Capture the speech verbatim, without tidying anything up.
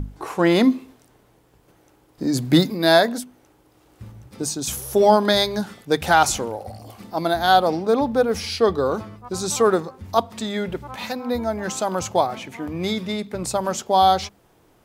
cream, these beaten eggs. This is forming the casserole. I'm gonna add a little bit of sugar. This is sort of up to you depending on your summer squash. If you're knee deep in summer squash,